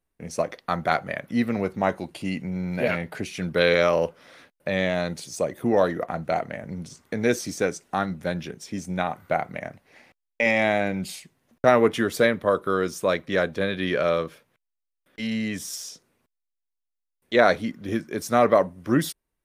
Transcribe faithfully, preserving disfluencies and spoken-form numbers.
And he's like, I'm Batman. Even with Michael Keaton yeah. and Christian Bale. And it's like, who are you? I'm Batman. And in this, he says, I'm Vengeance. He's not Batman. And kind of what you were saying, Parker, is like the identity of he's, yeah, he. His, it's not about Bruce